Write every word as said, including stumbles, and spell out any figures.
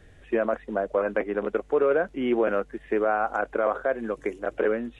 velocidad máxima de cuarenta kilómetros por hora, y bueno, se va a trabajar en lo que es la prevención